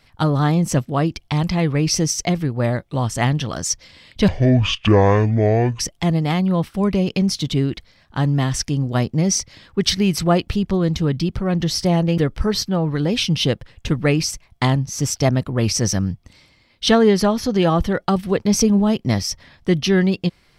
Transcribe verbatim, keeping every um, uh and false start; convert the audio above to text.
Alliance of White Anti-Racists Everywhere, Los Angeles, to host dialogues and an annual four-day institute, Unmasking Whiteness, which leads white people into a deeper understanding of their personal relationship to race and systemic racism. Shelley is also the author of Witnessing Whiteness, The Journey in